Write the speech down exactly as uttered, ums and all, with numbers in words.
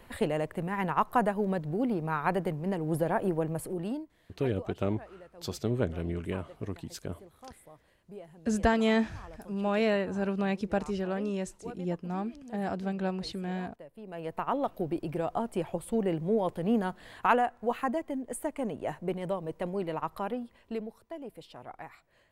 خلال اجتماع عقده مدبولي مع عدد من الوزراء والمسؤولين. To ja pytam, co z tym węglem, Julia Rokicka. Zdanie moje, zarówno jak i Partii Zieloni, jest jedno. Od węgla musimy... فيما يتعلق بإجراءات حصول المواطنين على وحدات سكنية بنظام التمويل العقاري لمختلف الشرائح.